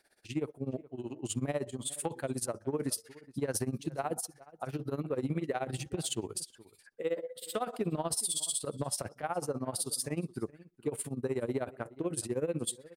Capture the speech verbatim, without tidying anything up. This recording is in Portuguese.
com os médiuns focalizadores e as entidades, ajudando aí milhares de pessoas. É, só que nossa, nossa casa, nosso centro, que eu fundei aí há quatorze anos,